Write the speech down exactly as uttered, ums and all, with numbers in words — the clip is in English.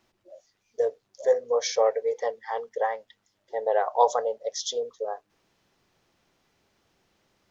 The film was shot with an hand-cranked camera, often in extreme climb.